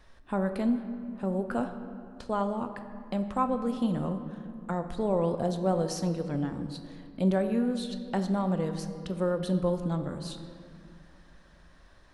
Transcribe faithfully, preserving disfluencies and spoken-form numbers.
Hurricane, Hauka, Tlaloc, and probably Hino are plural as well as singular nouns, and are used as nominatives to verbs in both numbers.